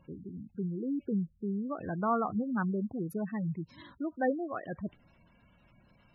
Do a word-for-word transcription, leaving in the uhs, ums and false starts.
từng, từng ly từng tí gọi là đo lọ nước mắm đến củ dưa hành thì lúc đấy mới gọi là thật